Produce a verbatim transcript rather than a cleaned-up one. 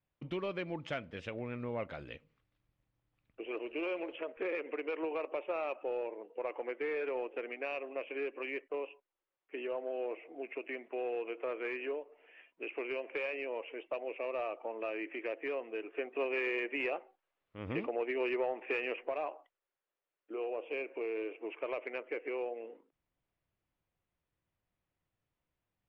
futuro de Murchante, según el nuevo alcalde? Pues el futuro de Murchante, en primer lugar, pasa por, por acometer o terminar una serie de proyectos que llevamos mucho tiempo detrás de ello. Después de once años estamos ahora con la edificación del centro de día, uh-huh. que como digo lleva once años parado. Luego va a ser pues buscar la financiación